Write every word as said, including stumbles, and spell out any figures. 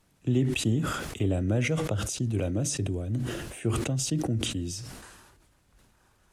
L'Épire et la majeure partie de la Macédoine furent ainsi conquises.